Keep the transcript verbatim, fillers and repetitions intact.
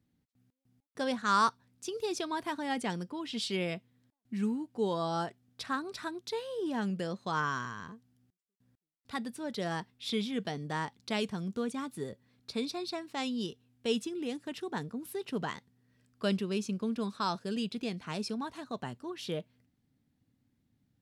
各位好，今天熊猫太后要讲的故事是如果常常这样的话。它的作者是日本的斋藤多佳子，陈珊珊翻译，北京联合出版公司出版。关注微信公众号和荔枝电台熊猫太后摆故事，